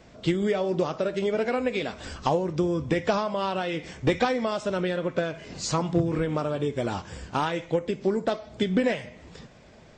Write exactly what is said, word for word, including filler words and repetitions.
කිව්වේ අවුරුදු හතරකින් ඉවර කරන්න කියලා. අවුරුදු දෙකමාරයි දෙකයි මාස නවය යනකොට සම්පූර්ණයෙන්ම අර වැඩේ කළා. ආයි කොටි පුලුටක් තිබ්බේ නැහැ.